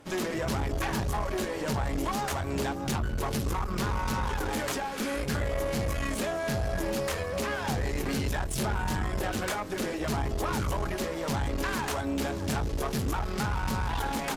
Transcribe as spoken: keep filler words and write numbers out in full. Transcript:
The way you whine, oh the way you whine, on the top of my mind. You drive me crazy, baby, that's fine. I love the way you whine, oh the way you whine, on the top of my mind.